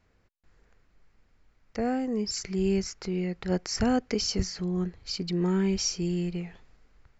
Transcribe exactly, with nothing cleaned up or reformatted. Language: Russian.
тайны следствия двадцатый сезон седьмая серия